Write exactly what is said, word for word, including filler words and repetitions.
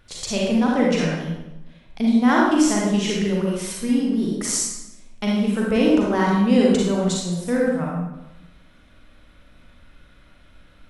to take another journey, and now he said he should be away three weeks, and he forbade the lad he knew to go into the third room.